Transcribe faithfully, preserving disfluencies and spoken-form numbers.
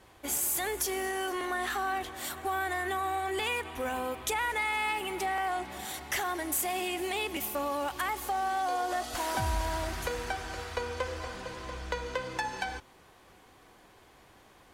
Listen to my heart, one and only broken angel. Come and save me before I fall apart.